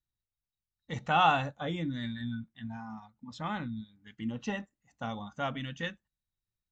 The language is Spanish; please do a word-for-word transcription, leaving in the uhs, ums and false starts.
Está ahí en, en- en- en la, ¿cómo se llama? En el de Pinochet, estaba cuando estaba Pinochet,